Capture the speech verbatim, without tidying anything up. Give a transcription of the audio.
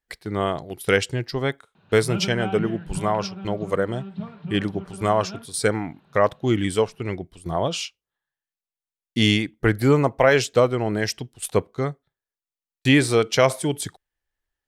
на отсрещния човек, без значение дали го познаваш от много време или го познаваш от съвсем кратко или изобщо не го познаваш. И преди да направиш дадено нещо по стъпка, ти за части от секунда